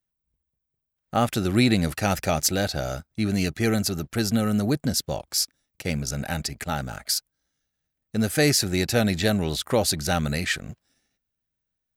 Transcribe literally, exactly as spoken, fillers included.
After the reading of Cathcart's letter, even the appearance of the prisoner in the witness box came as an anticlimax. In the face of the Attorney General's cross-examination,